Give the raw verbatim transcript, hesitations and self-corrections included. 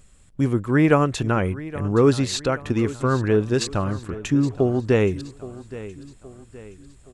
We've agreed on tonight, and Rosie stuck to the affirmative this time for two whole days.